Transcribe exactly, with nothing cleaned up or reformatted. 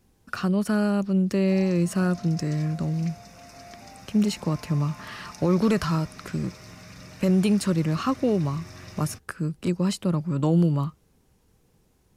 간호사분들, 의사분들 너무 힘드실 것 같아요. 막 얼굴에 다 그 밴딩 처리를 하고 막 마스크 끼고 하시더라고요. 너무 막